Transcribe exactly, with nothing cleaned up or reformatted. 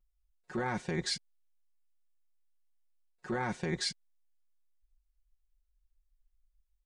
graphics, graphics,